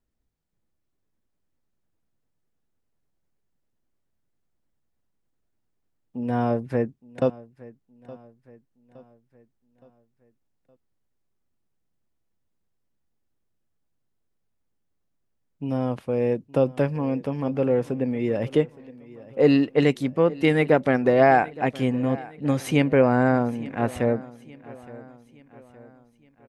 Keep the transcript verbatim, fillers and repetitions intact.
No, pues, top, top, no, fue top tres momentos más dolorosos de mi vida. Es que el, el equipo tiene que aprender a, a que no, no siempre van a ser